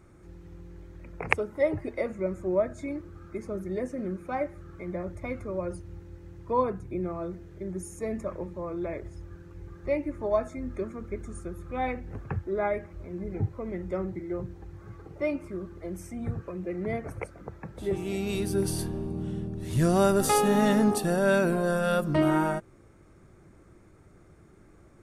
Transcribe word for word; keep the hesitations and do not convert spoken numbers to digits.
So thank you everyone for watching. This was the lesson in five, and our title was God in our in the center of our lives. Thank you for watching. Don't forget to subscribe, like, and leave a comment down below. Thank you, and see you on the next lesson. Jesus, you're the center of my